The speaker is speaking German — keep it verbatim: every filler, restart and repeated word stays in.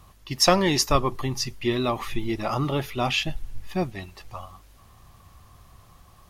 Die Zange ist aber prinzipiell auch für jede andere Flasche verwendbar.